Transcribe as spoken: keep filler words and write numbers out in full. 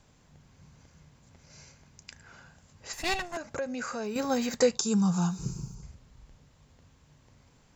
фильмы про михаила евдокимова